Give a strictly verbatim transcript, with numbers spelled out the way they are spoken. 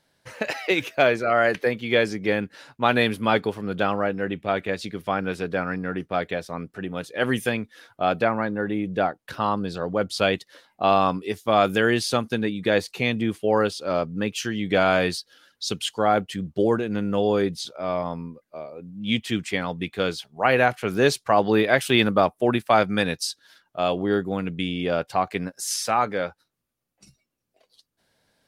Hey guys, all right. Thank you guys again. My name's Michael from the Downright Nerdy Podcast. You can find us at Downright Nerdy Podcast on pretty much everything. Uh, downright nerdy dot com is our website. Um, if uh, there is something that you guys can do for us, uh, make sure you guys subscribe to Bored and Annoyed's um, uh, YouTube channel, because right after this, probably actually in about forty-five minutes, uh, we're going to be uh, talking Saga.